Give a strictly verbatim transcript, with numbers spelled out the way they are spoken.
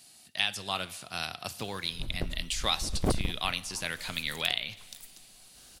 adds a lot of uh, authority and, and trust to audiences that are coming your way.